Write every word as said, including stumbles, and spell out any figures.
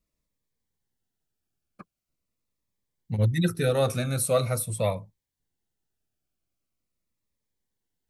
ما هو اديني اختيارات لان السؤال حاسه صعب.